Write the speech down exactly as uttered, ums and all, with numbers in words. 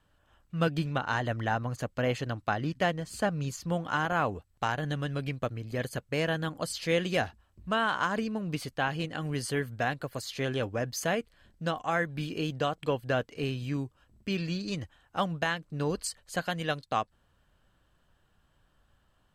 Maging maalam lamang sa presyo ng palitan sa mismong araw. Para naman maging pamilyar sa pera ng Australia, maaari mong bisitahin ang Reserve Bank of Australia website na r b a dot gov dot a u. Piliin ang banknotes sa kanilang top